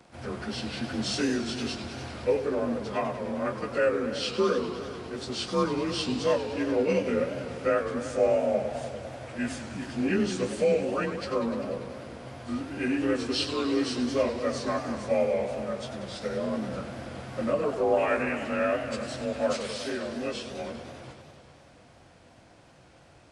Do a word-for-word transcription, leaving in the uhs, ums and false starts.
Because as you can see, it's just open on the top. And when I put that in a screw, if the screw loosens up even a little bit, that can fall off. If you can use the full ring terminal, even if the screw loosens up, that's not going to fall off and that's going to stay on there. Another variety of that, and it's a little hard to see on this one,